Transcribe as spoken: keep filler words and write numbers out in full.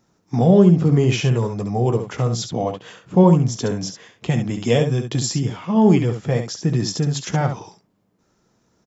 More information on the mode of transport, for instance, can be gathered to see how it affects the distance traveled.